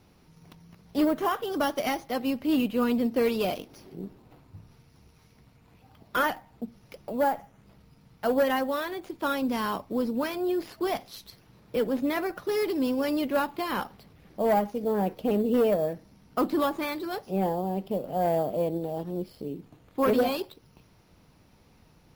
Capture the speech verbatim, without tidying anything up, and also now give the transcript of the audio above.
You were talking about the S W P you joined in thirty-eight. Mm-hmm. I, what, what I wanted to find out was when you switched. It was never clear to me when you dropped out. Oh, I think when I came here. Oh, to Los Angeles? Yeah, when I came, uh, in, uh, let me see. forty-eight?